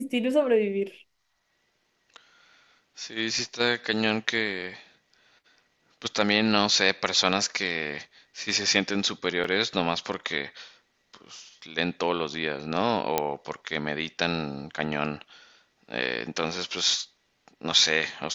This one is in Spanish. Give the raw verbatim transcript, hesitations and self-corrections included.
Existir y sobrevivir. Sí, sí está cañón que, pues también, no sé, personas que sí se sienten superiores nomás porque pues, leen todos los días, ¿no? O porque meditan cañón. Eh, entonces, pues, no sé, o